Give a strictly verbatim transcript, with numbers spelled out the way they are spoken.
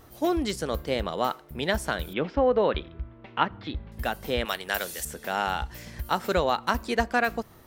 本日のテーマは皆さん予想通り秋がテーマになるんですが、アフロは秋だからこそ